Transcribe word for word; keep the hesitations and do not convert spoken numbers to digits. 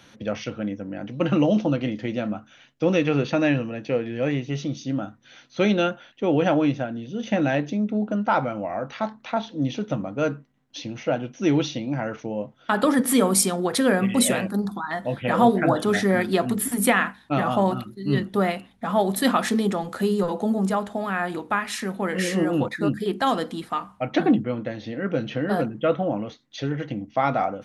比较适合你怎么样，就不能笼统的给你推荐嘛，总得就是相当于什么呢，就了解一些信息嘛。所以呢，就我想问一下，你之前来京都跟大阪玩，它它是你是怎么个形式啊？就自由行还是说？啊，都是自由行。我这个人不喜欢哎跟团，，OK，然后我看得出来，我就是也不嗯嗯自驾，嗯然后嗯呃嗯对，然后最好是那种可以有公共交通啊，有巴士或者嗯是火车嗯嗯嗯。可以到的地方。啊，这个你嗯不用担心，日本全日本的嗯交通网络其实是挺发达的，